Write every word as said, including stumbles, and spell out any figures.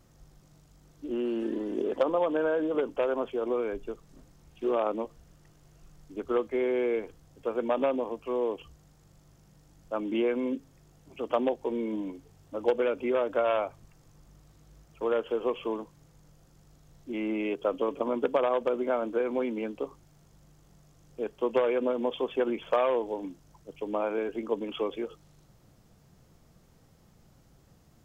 Y esta es una manera de violentar demasiado los derechos ciudadanos. Yo creo que esta semana nosotros también nosotros estamos con una cooperativa acá sobre Acceso Sur y está totalmente parado prácticamente del movimiento. Esto todavía no hemos socializado con nuestros más de cinco mil socios.